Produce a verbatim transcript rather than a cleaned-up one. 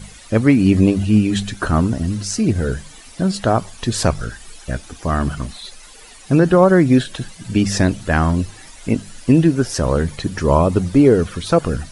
Every evening he used to come and see her, and stop to supper at the farmhouse. And the daughter used to be sent down in, into the cellar to draw the beer for supper.